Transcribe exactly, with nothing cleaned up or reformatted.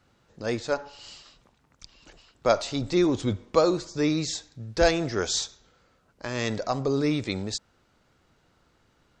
later. But he deals with both these dangerous and unbelieving mistakes.